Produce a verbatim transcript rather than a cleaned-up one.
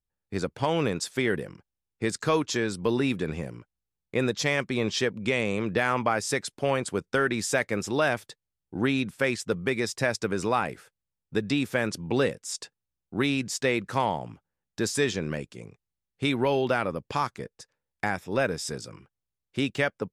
His opponents feared him. His coaches believed in him. In the championship game, down by six points with thirty seconds left, Reed faced the biggest test of his life. The defense blitzed. Reed stayed calm. Decision-making. He rolled out of the pocket. Athleticism. He kept the